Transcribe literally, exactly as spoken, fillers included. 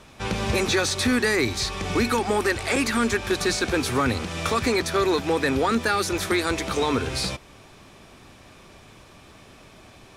In just two days, we got more than eight hundred participants running, clocking a total of more than one thousand three hundred kilometers.